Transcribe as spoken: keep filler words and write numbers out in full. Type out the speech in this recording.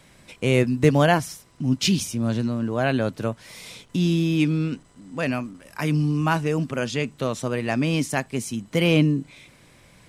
eh, demorás muchísimo yendo de un lugar al otro. Y bueno, hay más de un proyecto sobre la mesa, que si tren,